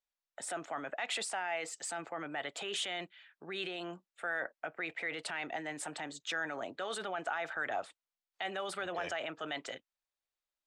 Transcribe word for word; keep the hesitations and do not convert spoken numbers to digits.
some form of exercise, some form of meditation, reading for a brief period of time, and then sometimes journaling. Those are the ones I've heard of. And those were the okay. ones I implemented.